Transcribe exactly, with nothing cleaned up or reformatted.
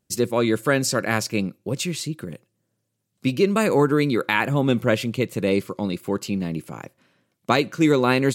if all your friends start asking, what's your secret? Begin by ordering your at-home impression kit today for only fourteen ninety-five. Byte Clear aligners